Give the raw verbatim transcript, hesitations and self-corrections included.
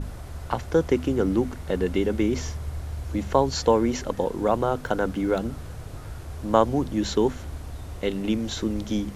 after taking A Look At The Database We found stories about Rama Kannabiran Mahmood Yusof and Lim Sun Gee